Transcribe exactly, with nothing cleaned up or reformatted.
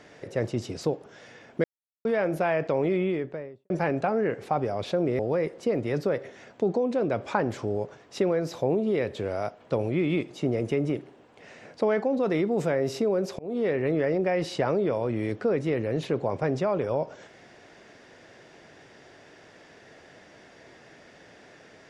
将其起诉。美国院在董玉玉被宣判当日发表声明，为间谍罪不公正地判处新闻从业者董玉玉七年监禁。作为工作的一部分，新闻从业人员应该享有与各界人士广泛交流。